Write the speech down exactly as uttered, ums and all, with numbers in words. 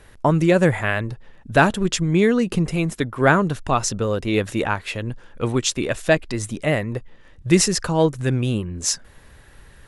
On the other hand, that which merely contains the ground of possibility of the action, of which the effect is the end, this is called the means.